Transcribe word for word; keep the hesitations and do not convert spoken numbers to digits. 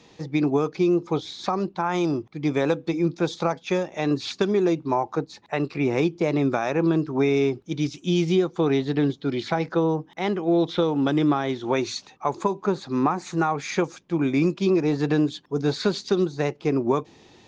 has been working for some time to develop the infrastructure and stimulate markets and create an environment where it is easier for residents to recycle and also minimize waste. Our focus must now shift to linking residents with the systems that can work